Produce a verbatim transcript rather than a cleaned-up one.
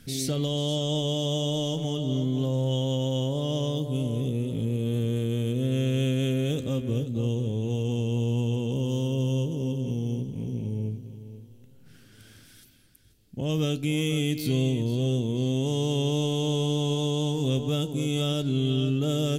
सलामुल्लाह अबदा वबगीतु वबगी